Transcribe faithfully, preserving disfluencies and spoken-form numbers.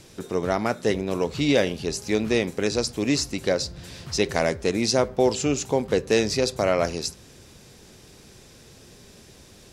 El programa Tecnología en Gestión de Empresas Turísticas se caracteriza por sus competencias para la gestión